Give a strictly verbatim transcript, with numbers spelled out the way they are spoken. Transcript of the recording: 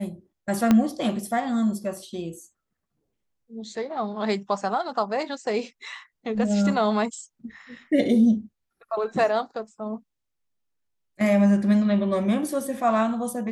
Mas faz muito tempo, isso faz anos que eu assisti isso. Não sei não. A Rei de Porcelana, talvez? Não sei. Eu nunca assisti Não, não, mas sei. você falou de cerâmica, são... É, mas eu também não lembro o nome. Mesmo se você falar, eu não vou saber